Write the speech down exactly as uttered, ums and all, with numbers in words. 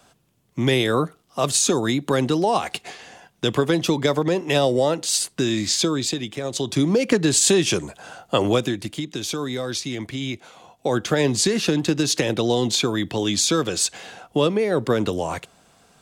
Mayor of Surrey, Brenda Locke. The provincial government now wants the Surrey City Council to make a decision on whether to keep the Surrey R C M P or transition to the standalone Surrey Police Service. Well, Mayor Brenda Locke